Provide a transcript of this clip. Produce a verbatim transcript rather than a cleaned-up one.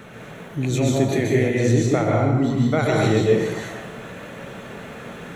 Ils ont été réalisés par Louis Barillet.